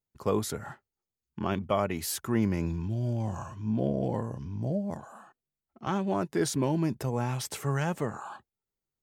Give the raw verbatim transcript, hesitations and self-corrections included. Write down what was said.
Closer, my body screaming more, more, more. I want this moment to last forever.